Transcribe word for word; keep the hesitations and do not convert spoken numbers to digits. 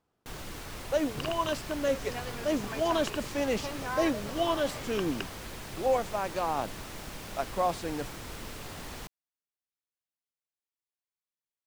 They want us to make it. They want us to finish. They want us to glorify God by crossing the